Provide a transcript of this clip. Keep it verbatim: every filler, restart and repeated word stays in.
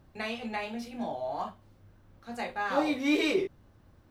ไนท์ไนท์ไม่ใช่หมอเข้าใจเปล่าเฮ้ยพี่